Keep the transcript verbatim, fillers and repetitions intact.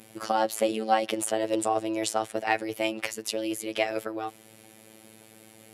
clubs that you like instead of involving yourself with everything, because it's really easy to get overwhelmed.